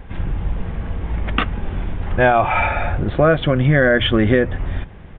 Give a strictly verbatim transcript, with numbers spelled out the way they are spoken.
Now, this last one here actually hit